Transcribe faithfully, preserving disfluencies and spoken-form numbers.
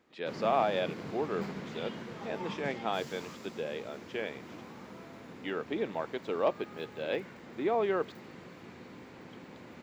H S I added a quarter of a percent, and the Shanghai finished the day unchanged. European markets are up at midday. The all Europe